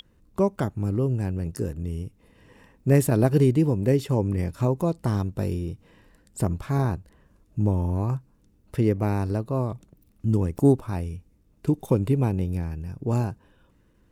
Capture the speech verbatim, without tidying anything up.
ก็กลับมาร่วมงานวันเกิดนี้ในสารคดีที่ผมได้ชมเนี่ยเขาก็ตามไปสัมภาษณ์หมอพยาบาลแล้วก็หน่วยกู้ภัยทุกคนที่มาในงานนะว่า